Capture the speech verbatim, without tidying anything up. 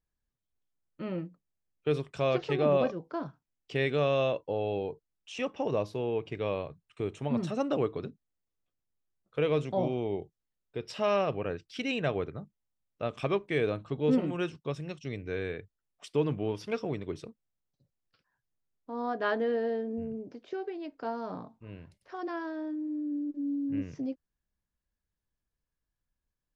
응. 그래서 가 취업하면 뭐가 걔가 좋을까? 걔가 어 취업하고 나서 걔가 그 조만간 차 응. 산다고 했거든. 어. 그래가지고 그 차 뭐라 해야 지 키링이라고 해야 되나? 나 가볍게 난 그거 응. 선물해줄까 생각 중인데 혹시 너는 뭐 생각하고 있는 거 있어? 어, 음, 나는 이제 취업이니까 음, 편한 음, 스니커